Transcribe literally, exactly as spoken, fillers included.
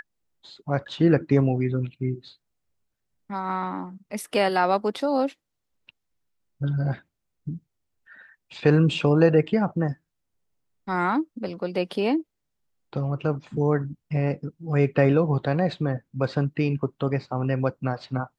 अच्छी लगती है मूवीज उनकी। हाँ, इसके अलावा पूछो और। अ, फिल्म शोले देखी है आपने? हाँ बिल्कुल, देखिए। तो मतलब वो ए, वो एक डायलॉग होता है ना इसमें, बसंती इन कुत्तों के सामने मत नाचना।